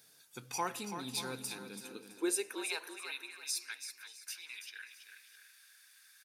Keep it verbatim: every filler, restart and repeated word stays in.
The parking meter attendant looked quizzically at the respectable teenager.